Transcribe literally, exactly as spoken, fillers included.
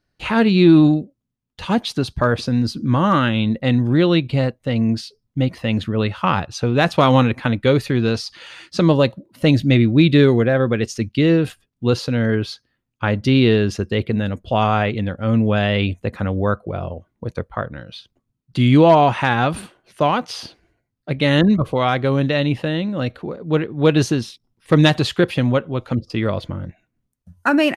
how do you touch this person's mind and really get things, make things really hot? So that's why I wanted to kind of go through this, some of like things maybe we do or whatever, but it's to give listeners ideas that they can then apply in their own way that kind of work well with their partners. Do you all have thoughts? Again, before I go into anything, like what what, what is this from that description? What what comes to your all's mind? I mean,